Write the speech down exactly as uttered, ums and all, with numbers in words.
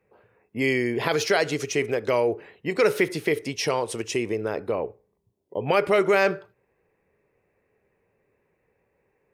You have a strategy for achieving that goal. You've got a fifty-fifty chance of achieving that goal. On my program,